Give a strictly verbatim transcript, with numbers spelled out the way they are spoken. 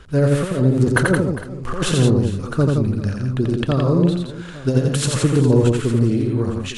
Therefore, the king personally accompanied them to the towns that had suffered the most from the eruption.